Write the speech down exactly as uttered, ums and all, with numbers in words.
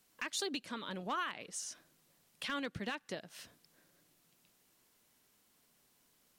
actually become unwise, counterproductive.